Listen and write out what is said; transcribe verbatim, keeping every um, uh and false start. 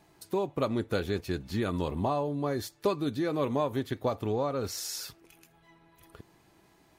Estou para muita gente é dia normal, mas todo dia é normal, vinte e quatro horas.